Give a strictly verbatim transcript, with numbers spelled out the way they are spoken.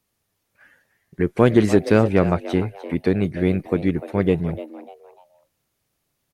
Le point égalisateur vient marquer, puis Tony Gwynn produit le point gagnant.